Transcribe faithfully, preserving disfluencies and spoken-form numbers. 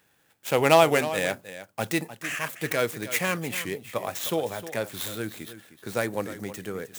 So when I went there, I didn't have to go for the championship, but I sort of had to go for Suzuki's because they wanted me to do it.